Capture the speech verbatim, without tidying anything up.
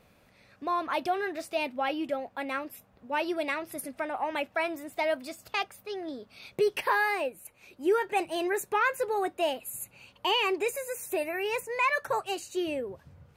Mom, I don't understand why you don't announce why you announce this in front of all my friends instead of just texting me. Because you have been irresponsible with this. And this is a serious medical issue.